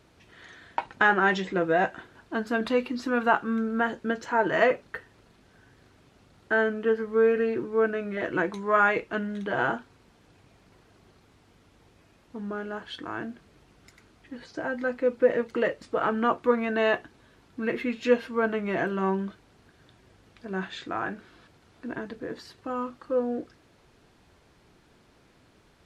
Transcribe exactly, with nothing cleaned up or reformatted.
and I just love it. And so I'm taking some of that me metallic and just really running it like right under on my lash line, just to add like a bit of glitz, but I'm not bringing it, I'm literally just running it along the lash line. I'm going to add a bit of sparkle